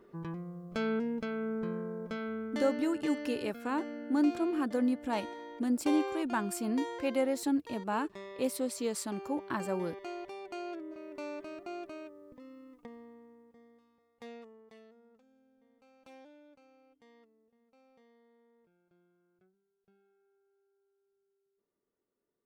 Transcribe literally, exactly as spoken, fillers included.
डब्लिउ.इउ.के.एफआ मोनफ्रोम हादोरनिफ्राय मोनसेनिख्रुइ बांसिन फेडरेशन एबा एस'सिएशनखौ आजावो।